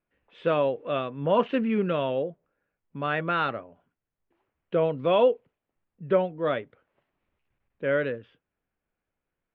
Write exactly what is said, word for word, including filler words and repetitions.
So uh, most of you know my motto: don't vote, don't gripe. There it is.